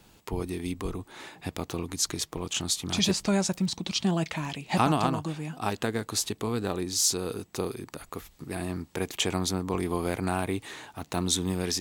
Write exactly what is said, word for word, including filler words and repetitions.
pôde výboru hepatologickej spoločnosti. Máte... Čiže stoja za tým skutočne lekári, hepatológovia. Áno, áno. Aj tak, ako ste povedali, z, to, ako, ja neviem, predvčerom sme boli vo Vernári a tam z univerzi,